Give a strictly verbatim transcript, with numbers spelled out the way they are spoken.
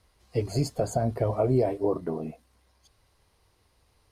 Ekzistas ankaŭ aliaj ordoj.